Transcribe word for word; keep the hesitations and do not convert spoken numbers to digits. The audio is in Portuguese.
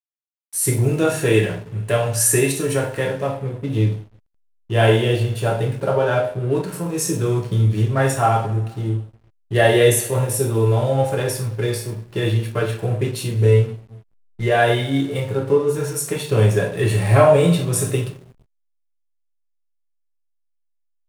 Segunda-feira. Então, sexta eu já quero estar com o meu pedido. E aí a gente já tem que trabalhar com outro fornecedor que envie mais rápido, que e aí esse fornecedor não oferece um preço que a gente pode competir bem. E aí entra todas essas questões. É, realmente você tem que